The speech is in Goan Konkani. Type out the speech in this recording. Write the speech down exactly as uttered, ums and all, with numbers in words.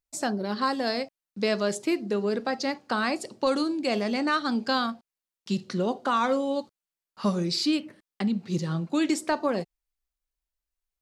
संग्रहालय वेवस्थीत दवरपाचें कांयच पडून गेलेलें ना हांकां. कितलो काळोख, हळशीक आनी भिरांकूळ दिसता पळय.